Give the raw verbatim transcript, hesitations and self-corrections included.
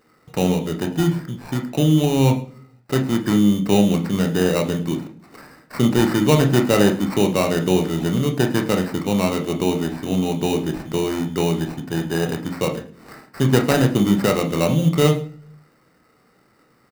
sau detectiv și cum treceți într-o mulțime de aventuri. Sunt trei sezoane, fiecare episod are douăzeci de minute, fiecare sezon are de douăzeci și unu, douăzeci și doi, douăzeci și trei de episoade. Sunt faine când în seara de la muncă,